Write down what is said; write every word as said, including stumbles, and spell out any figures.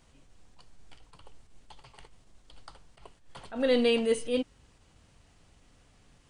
I'm going to name this in